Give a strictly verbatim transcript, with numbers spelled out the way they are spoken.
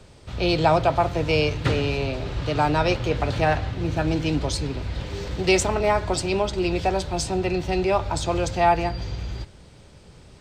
eh, la otra parte de, de, de la nave que parecía inicialmente imposible. De esta manera conseguimos limitar la expansión del incendio a solo esta área